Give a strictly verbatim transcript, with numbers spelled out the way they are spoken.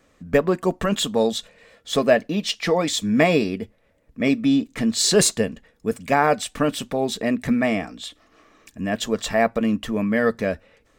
biblical principles so that each choice made may be consistent with God's principles and commands. And that's what's happening to America